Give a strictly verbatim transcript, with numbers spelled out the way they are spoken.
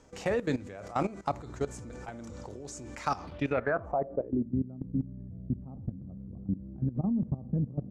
Kelvin-Wert an, abgekürzt mit einem großen K. Dieser Wert zeigt bei L E D-Lampen die Farbtemperatur an. Eine warme Farbtemperatur